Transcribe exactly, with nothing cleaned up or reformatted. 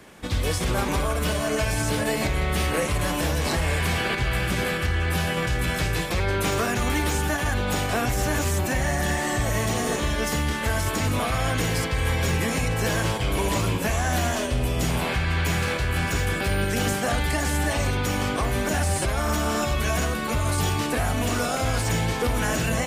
Es l'amor de la reina del gel. Per un instant els estels, testimonis de lluita mortal. Dins del castell, ombra sobre el cos tremolós d'una reina.